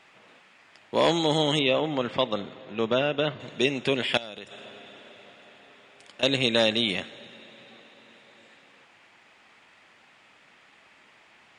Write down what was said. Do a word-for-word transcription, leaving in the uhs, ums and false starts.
وأمه هي أم الفضل لبابة بنت الحارث الهلالية.